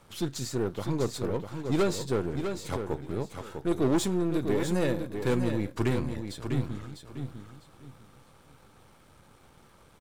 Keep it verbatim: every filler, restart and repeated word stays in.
없을 짓을 해도 한 것처럼 이런 시절을 이런 겪었고요. 그러니까 오십 년대 내내 대한민국이 불행했죠.